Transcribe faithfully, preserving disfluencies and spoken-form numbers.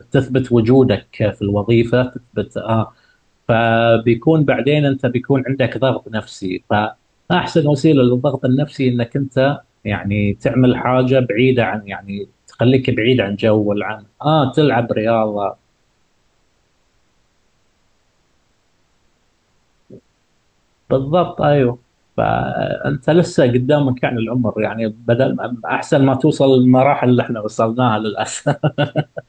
تثبت وجودك في الوظيفة، تثبت آه فبيكون بعدين أنت بيكون عندك ضغط نفسي. فأحسن وسيلة للضغط النفسي أنك أنت يعني تعمل حاجة بعيدة عن، يعني تخليك بعيد عن جو العمل، آه تلعب رياضة. بالضبط أيوه. فأنت لسه قدامك يعني العمر، يعني بدل ما- أحسن ما توصل للمراحل اللي احنا وصلناها للأسف.